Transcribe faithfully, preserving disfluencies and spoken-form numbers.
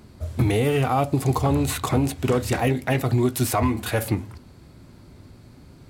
mehrere Arten von Cons. Cons bedeutet ja einfach nur Zusammentreffen.